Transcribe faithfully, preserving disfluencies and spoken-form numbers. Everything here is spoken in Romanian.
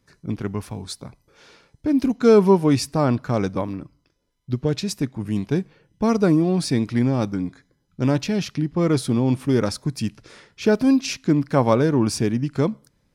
întrebă Fausta. Pentru că vă voi sta în cale, doamnă. După aceste cuvinte, Pardagnon se înclină adânc. În aceeași clipă răsună un fluier ascuțit și atunci când cavalerul se ridică,